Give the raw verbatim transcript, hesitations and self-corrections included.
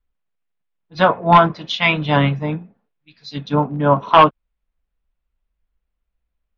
I don't want to change anything because I don't know how